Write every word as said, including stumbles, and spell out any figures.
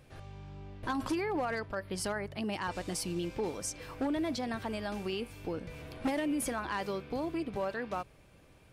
Ang Clearwater Park Resort ay may apat na swimming pools. Una na dyan ang kanilang wave pool. Meron din silang adult pool with water bubble.